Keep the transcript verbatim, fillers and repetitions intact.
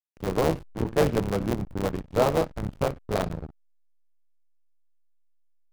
Els lladors bloquegen la llum polaritzada en certs plànols.